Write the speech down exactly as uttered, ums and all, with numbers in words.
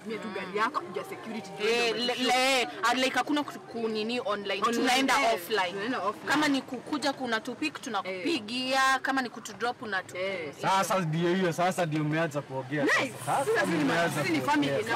Mimi tu gari yako ya security eh le like hakuna kunini online tunaenda offline kama ni kukuja kuna tupik tunakupigia kama ni kutudrop una tu sasa ndio hiyo sasa ndio umeanza kuongea sasa nimeanza ni family